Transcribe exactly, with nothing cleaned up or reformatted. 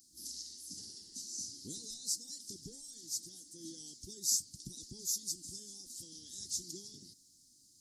Well, last night the boys got the uh, place, uh, postseason playoff uh, action going.